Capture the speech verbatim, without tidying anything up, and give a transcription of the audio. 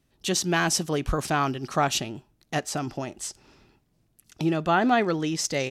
just massively profound and crushing at some points. You know, by my release date,